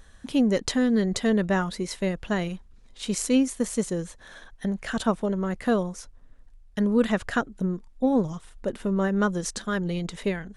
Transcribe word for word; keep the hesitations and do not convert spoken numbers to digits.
Thinking that turn and turn about is fair play, she seized the scissors and cut off one of my curls, and would have cut them all off but for my mother's timely interference.